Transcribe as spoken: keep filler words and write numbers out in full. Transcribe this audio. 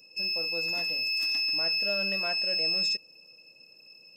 purpose માટે માત્ર અને માત્ર ડેમોન્સ્ટ્રેશન